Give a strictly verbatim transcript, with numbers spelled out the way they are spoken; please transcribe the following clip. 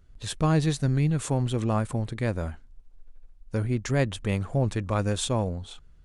despises the meaner forms of life altogether, though he dreads being haunted by their souls.